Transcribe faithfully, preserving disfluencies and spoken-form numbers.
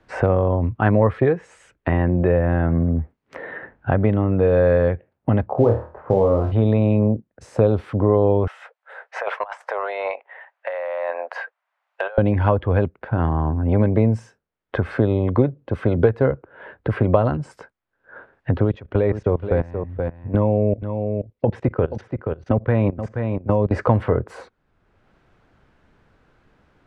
So I'm Orpheus, and um, I've been on the on a quest for healing, self-growth, self-mastery, and learning how to help uh, human beings to feel good, to feel better, to feel balanced, and to reach a place of, uh, of uh, no no obstacles, obstacles, no pain, no pain, no discomforts.